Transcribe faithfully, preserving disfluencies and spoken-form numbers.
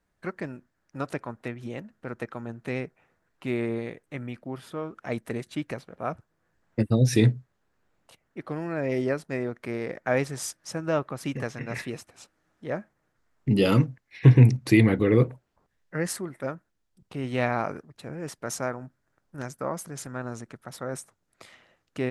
creo que n- no te conté bien, pero te comenté que en mi curso hay tres chicas, ¿verdad? Ajá, sí. Y con una de ellas me digo que a veces se han dado cositas en las fiestas, ¿ya? Ya. Sí, me acuerdo. Resulta que ya muchas veces pasaron unas dos, tres semanas de que pasó esto,